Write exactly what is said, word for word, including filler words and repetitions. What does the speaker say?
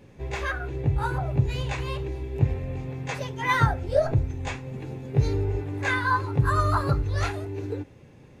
Check it out. You.